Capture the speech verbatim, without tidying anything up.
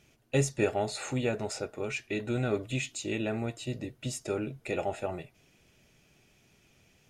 Espérance fouilla dans sa poche et donna au guichetier la moitié des pistoles qu'elle renfermait.